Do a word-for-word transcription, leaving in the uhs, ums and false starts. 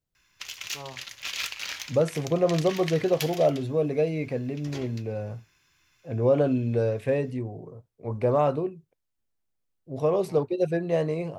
اه. بس فكنا بنظبط زي كده خروج على الاسبوع اللي جاي. يكلمني ال- الولا الفادي و- والجماعه دول، وخلاص لو كده فهمني يعني ايه.